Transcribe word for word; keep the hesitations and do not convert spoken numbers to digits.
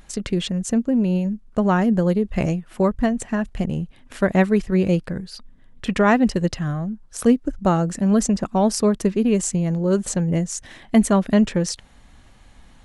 Constitution simply mean the liability to pay fourpence halfpenny for every three acres, to drive into the town, sleep with bugs, and listen to all sorts of idiocy and loathsomeness and self-interest